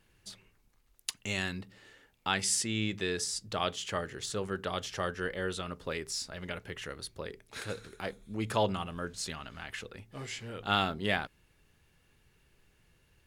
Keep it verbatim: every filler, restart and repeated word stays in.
And I see this Dodge Charger, silver Dodge Charger, Arizona plates. I even got a picture of his plate. I, we called non-emergency on him, actually. Oh, shit. Um, yeah.